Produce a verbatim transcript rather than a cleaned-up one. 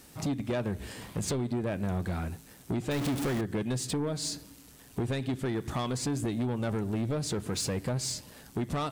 to you together. And so we do that now, God. We thank you for your goodness to us. We thank you for your promises that you will never leave us or forsake us. We pro-